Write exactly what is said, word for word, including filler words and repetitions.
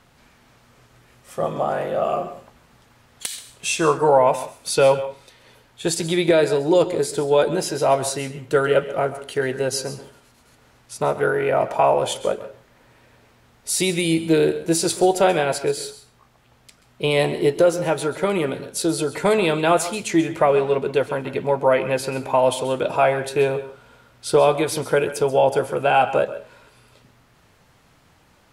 from my uh, Shure Groff. So just to give you guys a look as to what, and this is obviously dirty. I've, I've carried this and it's not very uh, polished, but see the, the this is full Timascus, and it doesn't have zirconium in it. So zirconium, now it's heat treated probably a little bit different to get more brightness and then polished a little bit higher too. So I'll give some credit to Walter for that. But